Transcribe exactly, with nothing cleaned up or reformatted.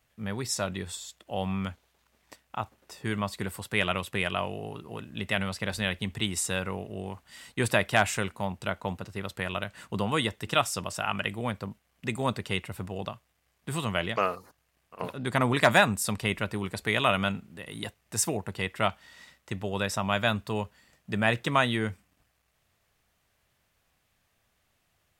med Wizard just om att hur man skulle få spelare att spela och, och lite grann hur man ska resonera kring priser och, och just det här casual kontra kompetitiva spelare. Och de var jättekrassa och bara säga, men det går inte, det går inte att catera för båda. Du får som välja. Mm. Ja. Du kan ha olika events som caterar till olika spelare, men det är jättesvårt att catera till båda i samma event, och det märker man ju